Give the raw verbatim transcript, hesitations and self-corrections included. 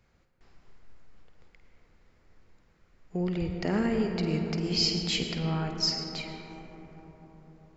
улетай две тысячи двадцать